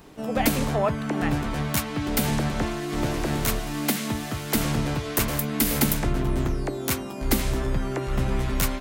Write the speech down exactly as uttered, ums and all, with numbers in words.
กูเป็น acting coach นะ